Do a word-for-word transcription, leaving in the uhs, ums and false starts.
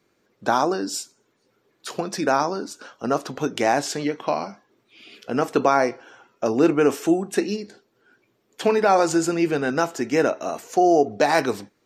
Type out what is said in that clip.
dollars, twenty dollars, enough to put gas in your car, enough to buy a little bit of food to eat. twenty dollars isn't even enough to get a, a full bag of